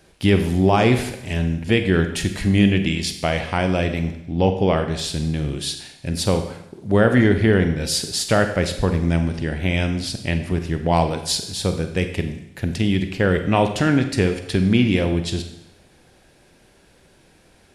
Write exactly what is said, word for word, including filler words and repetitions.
give life and vigor to communities by highlighting local artists and news. And so wherever you're hearing this, start by supporting them with your hands and with your wallets so that they can continue to carry an alternative to media, which is